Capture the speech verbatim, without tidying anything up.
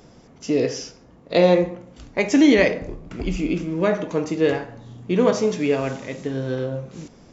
cheers. And actually right, if you if you want to consider ah, you know what, since we are at the